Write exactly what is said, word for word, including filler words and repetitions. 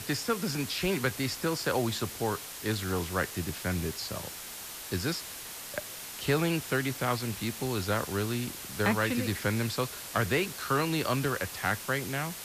This still doesn't change, but they still say, oh, we support Israel's right to defend itself. Is this killing thirty thousand people? Is that really their Actually, right to defend themselves? Are they currently under attack right now?